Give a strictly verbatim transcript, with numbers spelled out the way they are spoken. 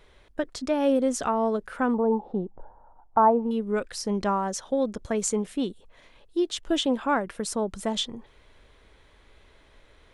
But today it is all a crumbling heap. Ivy, rooks, and daws hold the place in fee, each pushing hard for sole possession.